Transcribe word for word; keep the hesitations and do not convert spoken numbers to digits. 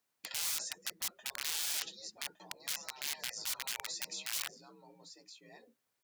À cette époque, le communisme a tourné aux accusations homosexuelles des hommes homosexuels.